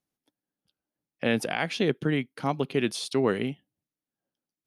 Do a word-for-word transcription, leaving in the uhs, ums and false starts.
And it's actually a pretty complicated story.